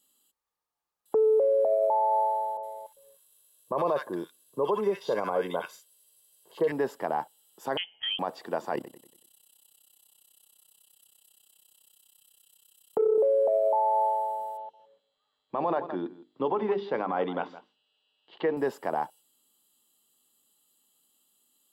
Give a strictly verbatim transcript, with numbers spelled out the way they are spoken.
まもなく上り列車が参ります。危険ですから下がってお待ちください。まもなく上り列車が参ります。危険ですから